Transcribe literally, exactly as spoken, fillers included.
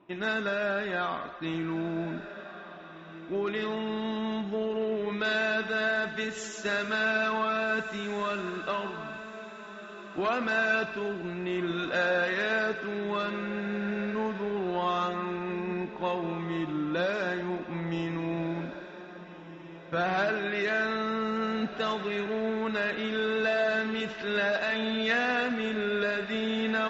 لا يعقلون قل انظروا ماذا في السماوات والأرض وما تغني الآيات والنذر عن قوم لا يؤمنون فهل ينتظرون إلا مثل أيام الذين